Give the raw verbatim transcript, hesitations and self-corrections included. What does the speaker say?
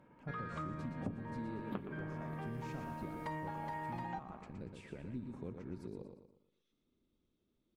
它的实际承接有着海军上将和海军大臣的权力和职责。